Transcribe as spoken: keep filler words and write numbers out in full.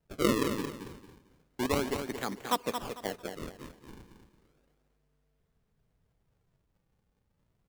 We're going to become puppets of them.